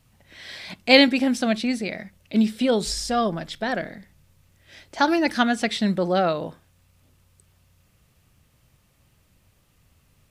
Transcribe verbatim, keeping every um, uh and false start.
And it becomes so much easier and you feel so much better. Tell me in the comment section below